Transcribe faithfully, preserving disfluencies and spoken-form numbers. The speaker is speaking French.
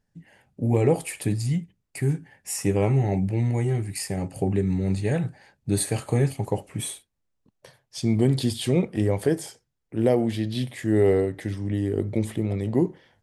Ou alors tu te dis que c'est vraiment un bon moyen, vu que c'est un problème mondial, de se faire connaître encore plus. C'est une bonne question. Et en fait, là où j'ai dit que, euh, que je voulais euh, gonfler mon ego,